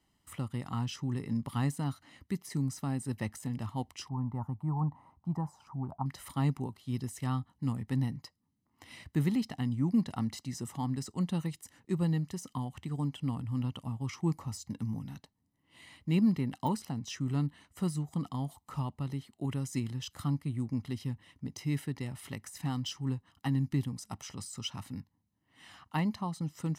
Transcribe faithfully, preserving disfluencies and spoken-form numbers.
Realschule in Breisach bzw. wechselnde Hauptschulen der Region, die das Schulamt Freiburg jedes Jahr neu benennt. Bewilligt ein Jugendamt diese Form des Unterrichts, übernimmt es auch die rund neunhundert Euro Schulkosten im Monat. Neben den Auslandsschülern versuchen auch körperlich oder seelisch kranke Jugendliche mit Hilfe der Flex-Fernschule einen Bildungsabschluss zu schaffen. eintausendfünfhundert